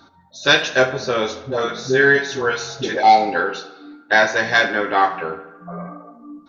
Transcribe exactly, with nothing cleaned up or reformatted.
Such episodes posed serious risks to the islanders, as they had no doctor.